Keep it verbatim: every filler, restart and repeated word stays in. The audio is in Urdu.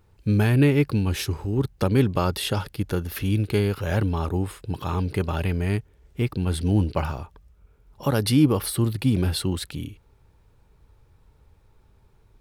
میں نے ایک مشہور تمل بادشاہ کی تدفین کے غیر معروف مقام کے بارے میں ایک مضمون پڑھا اور عجیب افسردگی محسوس کی۔